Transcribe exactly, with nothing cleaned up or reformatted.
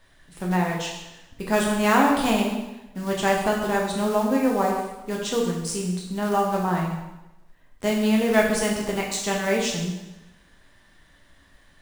for marriage, because when the hour came in which I felt that I was no longer your wife, your children seemed no longer mine. They merely represented the next generation.